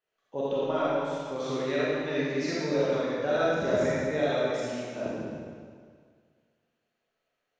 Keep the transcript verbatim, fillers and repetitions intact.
Otomanos construyeron un edificio gubernamental adyacente a la mezquita.